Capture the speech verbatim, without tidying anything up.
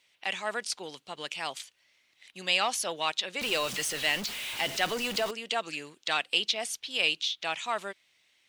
at Harvard School of Public Health. You may also watch a video of this event at w w w dot h s p h dot harvard dot edu.